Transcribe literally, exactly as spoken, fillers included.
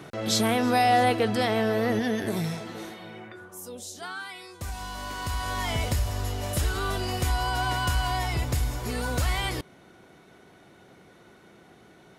Shine bright like a diamond. So shine bright tonight. You and